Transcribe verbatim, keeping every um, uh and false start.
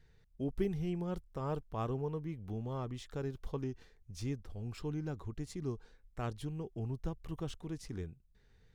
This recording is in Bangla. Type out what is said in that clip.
ওপেনহেইমার তাঁর পারমাণবিক বোমা আবিষ্কারের ফলে যে ধ্বংসলীলা ঘটেছিল তার জন্য অনুতাপ প্রকাশ করেছিলেন।